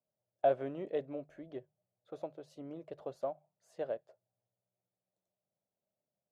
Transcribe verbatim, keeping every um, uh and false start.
Avenue Edmond Puig, soixante-six mille quatre cents Céret